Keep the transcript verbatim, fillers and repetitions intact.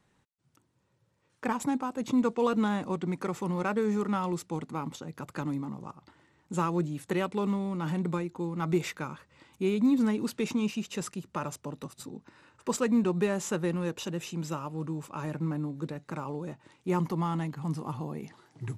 Krásné páteční dopoledne, od mikrofonu Radiožurnálu Sport vám přeje Katka Neumannová. Závodí v triatlonu, na handbajku, na běžkách. Je jedním z nejúspěšnějších českých parasportovců. V poslední době se věnuje především závodů v Ironmanu, kde králuje. Jan Tománek, Honzo, ahoj.